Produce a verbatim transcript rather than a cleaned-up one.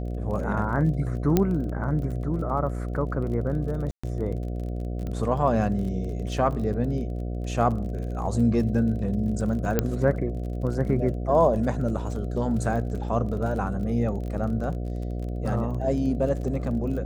هو يعني عندي فضول عندي فضول اعرف كوكب اليابان ده ماشي ازاي. بصراحة يعني الشعب الياباني شعب عظيم جدا، لان زي ما انت عارف وذكي وذكي جدا. اه المحنة اللي حصلت لهم ساعة الحرب بقى العالمية والكلام ده، يعني اه اي بلد تاني كان بيقول